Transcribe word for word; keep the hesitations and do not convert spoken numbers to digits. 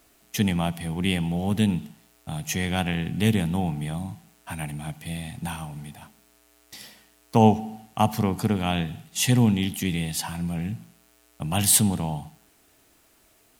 주님 앞에 우리의 모든 죄가를 내려놓으며 하나님 앞에 나아옵니다. 또 앞으로 걸어갈 새로운 일주일의 삶을 말씀으로